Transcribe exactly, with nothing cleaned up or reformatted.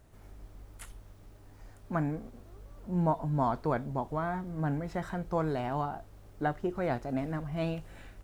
มันหมอหมอตรวจบอกว่ามันไม่ใช่ขั้นต้นแล้วอะแล้วพี่ก็อยากจะแนะนำให้